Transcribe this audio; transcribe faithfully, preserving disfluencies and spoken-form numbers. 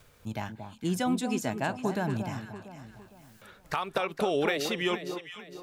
이정주 기자가 보도합니다. 다음 달부터 올해 십이월